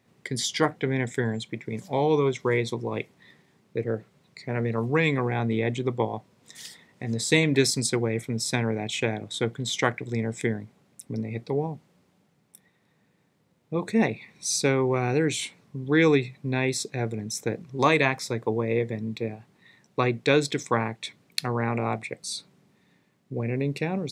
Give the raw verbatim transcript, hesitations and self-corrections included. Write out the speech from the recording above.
constructive interference between all those rays of light that are kind of in a ring around the edge of the ball and the same distance away from the center of that shadow, so constructively interfering when they hit the wall. Okay, so uh, there's really nice evidence that light acts like a wave, and uh, light does diffract around objects when it encounters